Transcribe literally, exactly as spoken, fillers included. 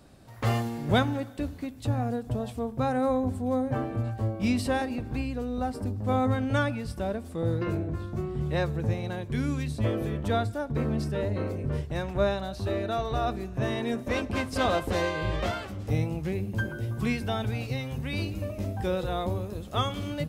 When we took each other, 'twas for better or for worse. You said you'd be the last to pour, and now you started first. Everything I do, it seems to just a big mistake. And when I said I love you, then you think it's all a fake. Angry, please don't be angry, 'cause I was only